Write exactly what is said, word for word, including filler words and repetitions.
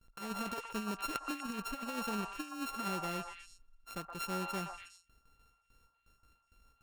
I have it from the person who travels on King's Highway. Doctor Folger.